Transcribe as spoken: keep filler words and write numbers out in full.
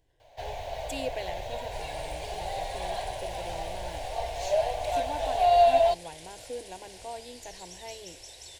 จี้ไปแล้วที่สถานีใช่ไหมคะทีนี้มันเป็นประเด็นนี้มากคิดว่าตอนนี้มันยิ่งอ่อนไหวมากขึ้นแล้วมันก็ยิ่งจะทำให้